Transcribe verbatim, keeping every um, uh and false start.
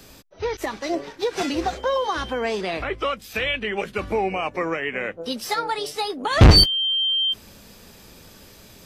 Here's something. You can be the boom operator. I thought Sandy was the boom operator. Did somebody say boom?